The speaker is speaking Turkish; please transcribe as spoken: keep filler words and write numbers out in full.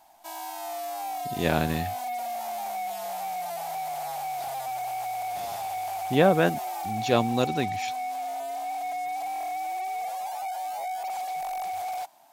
Yani. Ya ben camları da güçlü